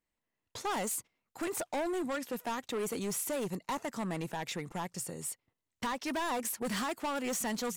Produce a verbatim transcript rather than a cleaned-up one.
Plus, Quince only works with factories that use safe and ethical manufacturing practices. Pack your bags with high-quality essentials